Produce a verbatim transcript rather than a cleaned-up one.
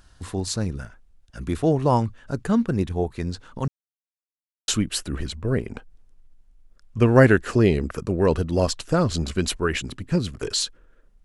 skillful sailor, and before long accompanied Hawkins on sweeps through his brain. The writer claimed that the world had lost thousands of inspirations because of this,